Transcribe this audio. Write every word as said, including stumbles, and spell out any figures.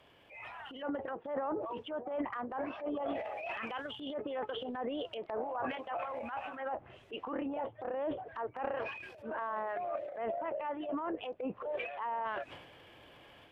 kilometro zeron, itxoten Andaluziatik datozenari, eta gu amentako emakume bat ikurriñaz prez, alkar berzaka diemon, eta